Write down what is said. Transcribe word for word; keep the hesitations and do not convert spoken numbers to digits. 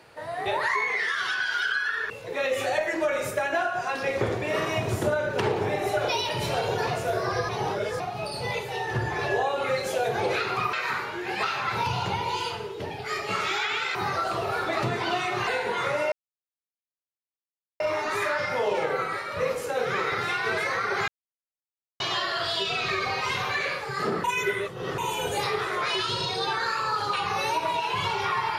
Again. Okay, so everybody stand up and make a big circle. Big circle, big circle, big circle. One big circle. Quick, quick, quick. Big circle. Big circle. Big circle.